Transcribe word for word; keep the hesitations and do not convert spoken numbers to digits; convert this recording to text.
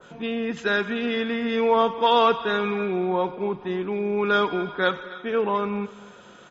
في سبيلي وقاتلوا وقتلوا لأكفرن